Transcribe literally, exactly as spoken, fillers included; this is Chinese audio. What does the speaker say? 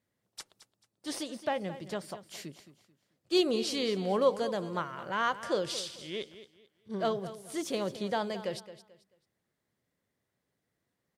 就是一般人比较少去的。第一名是摩洛哥的马拉克什，呃，我之前有提到那个